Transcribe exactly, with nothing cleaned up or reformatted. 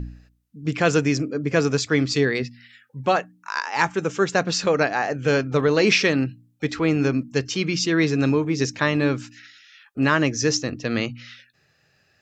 because of these because of the Scream series. But after the first episode, I, the the relation between the the T V series and the movies is kind of non-existent to me.